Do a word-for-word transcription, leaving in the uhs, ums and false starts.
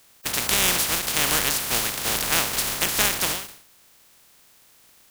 The game, the camera is fully pulled out. In fact, the one